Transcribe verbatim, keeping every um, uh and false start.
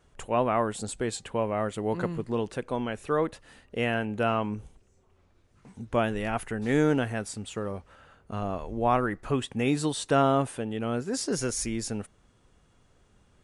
twelve hours, in the space of twelve hours, I woke mm. up with a little tickle in my throat. And um, by the afternoon, I had some sort of uh, watery post-nasal stuff. And, you know, this is a season